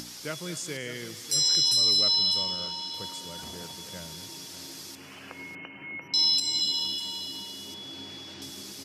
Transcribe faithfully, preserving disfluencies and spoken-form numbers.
Definitely save. Let's get some other weapons on our quick select here if we can.